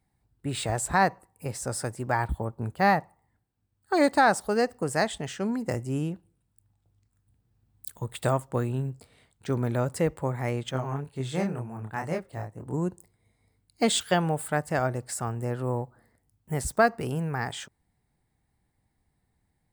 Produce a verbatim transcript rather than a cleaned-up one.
بیش از حد احساساتی برخورد میکرد. آیا تو از خودت گذشت نشون میدادی؟ اکتاو با این جملات پرهیجان که ژن رو منقلب کرده بود، عشق مفرط الکساندر رو نسبت به این معشوق